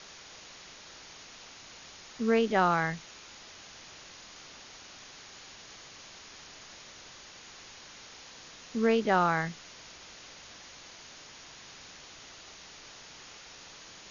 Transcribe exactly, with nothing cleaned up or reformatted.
Radar. Radar.